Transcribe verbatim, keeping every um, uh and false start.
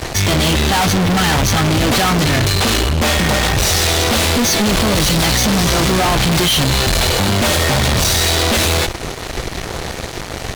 Than eight thousand miles on the odometer. This vehicle is in excellent overall condition.